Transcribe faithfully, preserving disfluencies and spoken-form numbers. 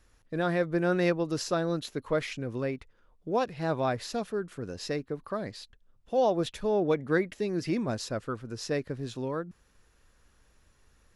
And I have been unable to silence the question of late, what have I suffered for the sake of Christ? Paul was told what great things he must suffer for the sake of his Lord.